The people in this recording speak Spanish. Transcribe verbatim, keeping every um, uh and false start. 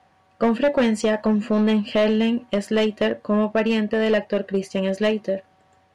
Con frecuencia confunden Helen Slater como pariente del actor Christian Slater.